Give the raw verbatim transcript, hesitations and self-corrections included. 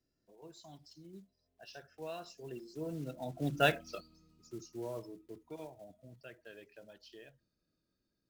ressenti à chaque fois sur les zones en contact, que ce soit votre corps en contact avec la matière,